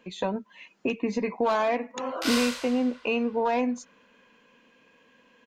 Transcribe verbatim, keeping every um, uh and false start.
It is required listening in Wednesday